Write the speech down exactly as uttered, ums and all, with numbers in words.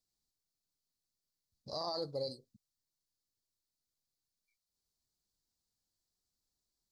اه، عارف بلال.